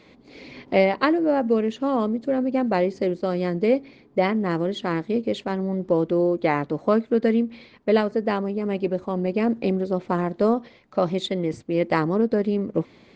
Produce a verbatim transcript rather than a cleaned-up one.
اه، علاوه بر بارش‌ها میتونم بگم برای سه روز آینده در نوار شرقی کشورمون باد و گرد و خاک رو داریم. به لحاظ دمایی هم اگه بخوام بگم امروز و فردا کاهش نسبی دما رو داریم.